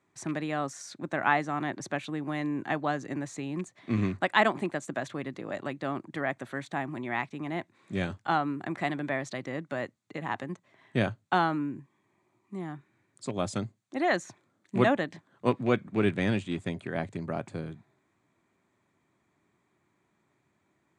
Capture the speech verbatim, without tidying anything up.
somebody else with their eyes on it, especially when I was in the scenes. Mm-hmm. Like, I don't think that's the best way to do it. Like, don't direct the first time when you're acting in it. Yeah. Um, I'm kind of embarrassed I did, but it happened. Yeah. Um, yeah. It's a lesson. It is. What, Noted. What, what what advantage do you think your acting brought to